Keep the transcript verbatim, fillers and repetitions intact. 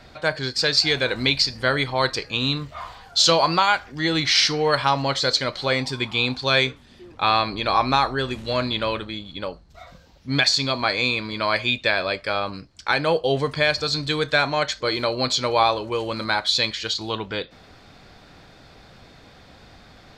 that because it says here that it makes it very hard to aim. So I'm not really sure how much that's going to play into the gameplay. Um, you know, I'm not really one, you know, to be, you know, messing up my aim. You know, I hate that. Like, um, I know Overpass doesn't do it that much, but, you know, once in a while it will when the map sinks just a little bit.